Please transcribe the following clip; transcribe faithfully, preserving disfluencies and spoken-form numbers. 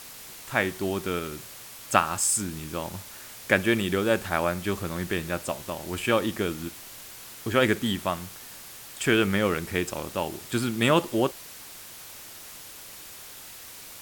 太多的杂事，你知道吗？感觉你留在台湾就很容易被人家找到。我需要一个，我需要一个地方，确认没有人可以找得到我，就是没有我。